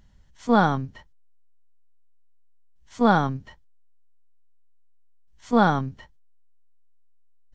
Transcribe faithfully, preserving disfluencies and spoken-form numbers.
flump, flump, flump.